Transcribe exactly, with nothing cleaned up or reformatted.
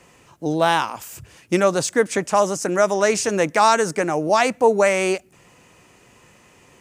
laugh. You know, the scripture tells us in Revelation that God is going to wipe away